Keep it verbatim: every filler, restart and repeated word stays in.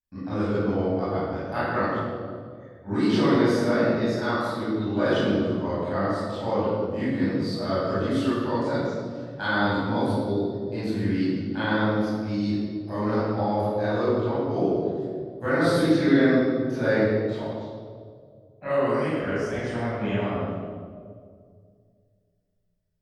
A little bit more about the background. Rejoin Us today is absolute legend of the podcast, Todd Bukins, uh, producer of content and multiple interviewee, and the owner of Ello dot org. Very nice to speak to you again today, Todd. Oh, hey, Chris. Thanks for having me on.